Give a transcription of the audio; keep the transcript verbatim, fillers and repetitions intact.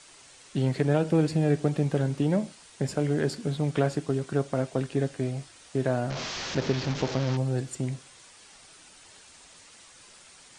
Y en general todo el cine de Quentin Tarantino es algo, es, es un clásico, yo creo, para cualquiera que quiera meterse un poco en el mundo del cine.